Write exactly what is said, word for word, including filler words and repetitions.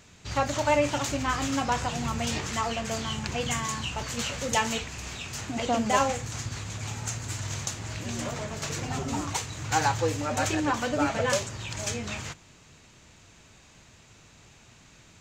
Sabi ko kay Rita kasi na ano, nabasa ko nga may naulan daw ng, ay na patis ulamit. Ay daw. Kala ko yung mga bata. Bating nga, badumi pala. O, yun o.